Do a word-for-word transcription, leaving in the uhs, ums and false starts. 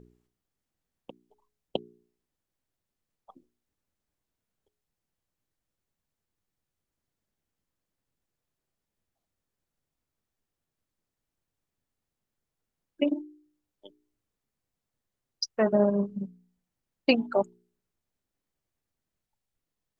Sí, pero cinco.